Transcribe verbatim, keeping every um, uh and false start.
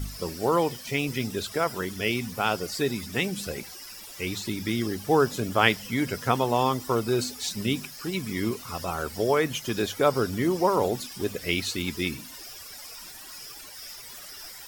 the world-changing discovery made by the city's namesake. A C B Reports invites you to come along for this sneak preview of our voyage to discover new worlds with A C B.